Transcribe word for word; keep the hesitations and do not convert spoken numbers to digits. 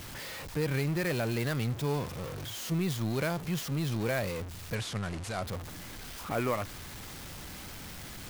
per rendere l'allenamento eh, su misura, più su misura e personalizzato? Allora,